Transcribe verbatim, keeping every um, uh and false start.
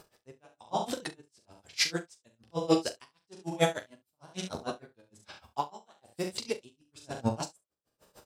They've got all the good stuff, shirts and polos, activewear, and fine leather goods, all at fifty to eighty percent less.